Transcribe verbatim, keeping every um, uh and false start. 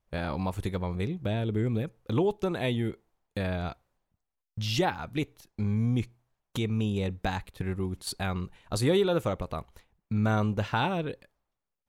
Eh, och man får tycka vad man vill, bä eller bu om det. Låten är ju eh, jävligt mycket mer back to the roots än... Alltså jag gillade förra plattan. Men det här